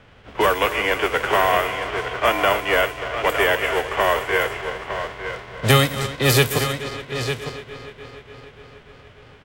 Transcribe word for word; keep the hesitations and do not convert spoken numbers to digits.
who are looking into the cause, unknown yet what the actual cause is. Do, is it... Is it